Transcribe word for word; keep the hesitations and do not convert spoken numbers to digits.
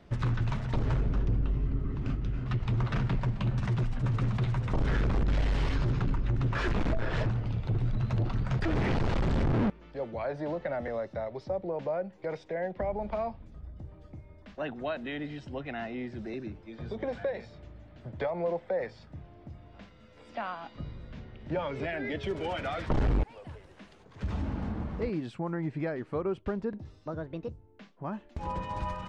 Yo, why is he looking at me like that? What's up, little bud? Got a staring problem, pal? Like what, dude? He's just looking at you. He's a baby. He's just Look at his face. You. Dumb little face. Stop. Yo, Zan, get your boy, dog. Hey, just wondering if you got your photos printed? Photos printed? What?